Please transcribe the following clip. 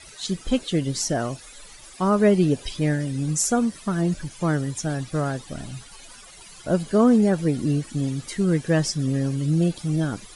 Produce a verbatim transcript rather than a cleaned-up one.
She pictured herself already appearing in some fine performance on Broadway, of going every evening to her dressing room and making up